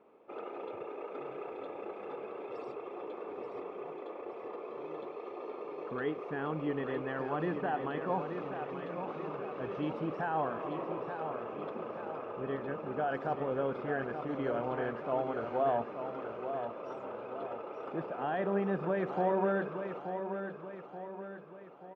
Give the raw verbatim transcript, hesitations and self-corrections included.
Great sound unit in there. What is that, Michael? What is that, Michael? A G T Power. G T Power. We did, we got a couple of those here in the studio. I want to install one as well. Just idling his way forward, way forward, way forward, way forward.